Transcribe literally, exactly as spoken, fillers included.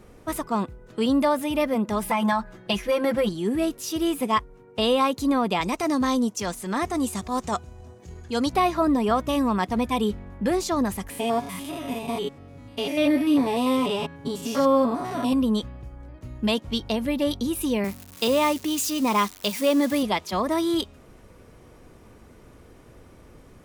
パソコン ウィンドウズイレブン 搭載の エフエムブイユーエイチ シリーズが エーアイ 機能であなたの毎日をスマートにサポート。読みたい本の要点をまとめたり、文章の作成を助けたり、エフエムブイ の エーアイ で日常をもっと便利に。Make the everyday easier。 エーアイピーシー なら エフエムブイ がちょうどいい。